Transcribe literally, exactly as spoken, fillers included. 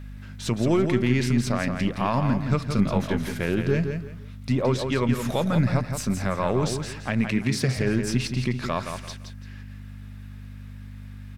So wohl gewesen seien die armen Hirten auf dem Felde, die aus ihrem frommen Herzen heraus eine gewisse hellsichtige Kraft